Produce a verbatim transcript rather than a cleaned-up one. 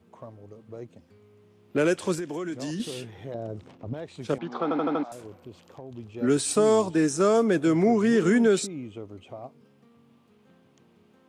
crumbled up bacon. La lettre aux Hébreux le dit, chapitre neuf. Le sort des hommes est de mourir une